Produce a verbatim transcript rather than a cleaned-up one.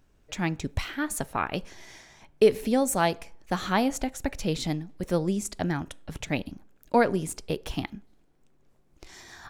trying to pacify, it feels like the highest expectation with the least amount of training, or at least it can.